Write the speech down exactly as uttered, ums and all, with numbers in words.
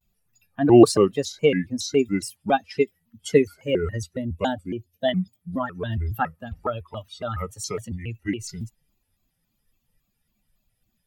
And also, just here you can see this ratchet tooth here has been badly bent right round. In fact, that broke off, so I had to set a new piece in.